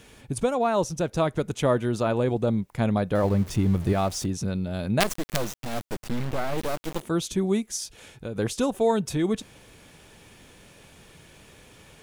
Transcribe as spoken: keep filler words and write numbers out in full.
It's been a while since I've talked about the Chargers. I labeled them kind of my darling team of the offseason, uh, and that's because half the team died after the first two weeks. Uh, they're still four and two, which